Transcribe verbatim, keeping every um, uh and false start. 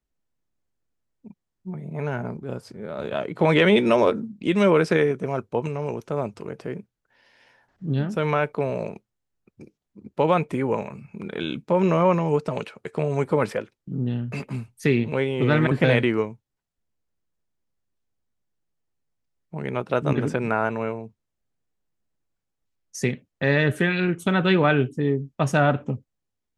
Buena, así, ah, ah, como que a mí no irme por ese tema del pop no me gusta tanto, ¿cachai? ¿Ya? Soy más como pop antiguo, weón. El pop nuevo no me gusta mucho, es como muy comercial, Ya. Sí, muy, muy totalmente. genérico, como que no tratan de hacer nada nuevo. Sí, eh, al final suena todo igual, sí, pasa harto.